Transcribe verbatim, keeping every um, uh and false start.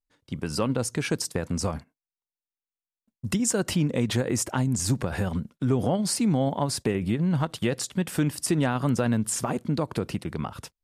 die besonders geschützt werden sollen. Dieser Teenager ist ein Superhirn. Laurent Simon aus Belgien hat jetzt mit fünfzehn Jahren seinen zweiten Doktortitel gemacht.